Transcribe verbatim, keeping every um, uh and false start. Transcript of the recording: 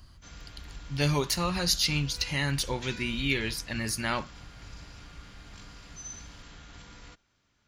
The hotel has changed hands over the years and is now